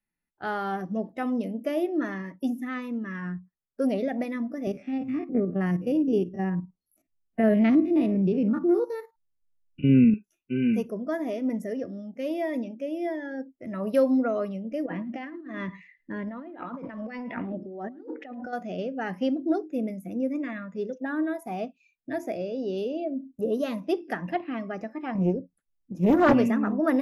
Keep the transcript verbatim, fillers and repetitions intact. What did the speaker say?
Ờ, một trong những cái mà insight mà tôi nghĩ là bên ông có thể khai thác được là cái việc à, trời nắng thế này mình dễ bị mất nước á. Ừ, ừ. Thì cũng có thể mình sử dụng cái những cái uh, nội dung rồi những cái quảng cáo mà uh, nói rõ về tầm quan trọng của nước trong cơ thể, và khi mất nước thì mình sẽ như thế nào, thì lúc đó nó sẽ nó sẽ dễ dễ dàng tiếp cận khách hàng và cho khách hàng hiểu hiểu hơn về sản phẩm của mình.